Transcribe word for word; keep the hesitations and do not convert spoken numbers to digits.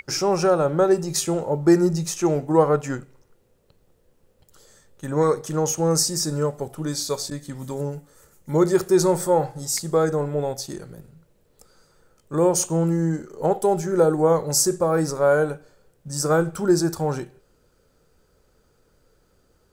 changea la malédiction en bénédiction, gloire à Dieu. Qu'il en soit ainsi, Seigneur, pour tous les sorciers qui voudront maudire tes enfants, ici-bas et dans le monde entier. Amen. Lorsqu'on eut entendu la loi, on sépara Israël, d'Israël tous les étrangers.